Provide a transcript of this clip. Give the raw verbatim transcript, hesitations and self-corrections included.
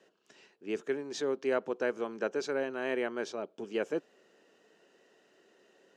Διευκρίνησε ότι από τα εβδομήντα τέσσερα εναέρια μέσα που διαθέτει